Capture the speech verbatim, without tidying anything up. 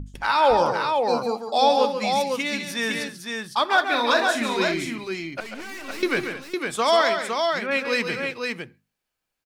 power, power over all of these all kids of is, is, is, I'm not going to let you leave. You leave. Uh, you ain't leaving. leaving. Sorry, sorry. You ain't leaving. You ain't leaving.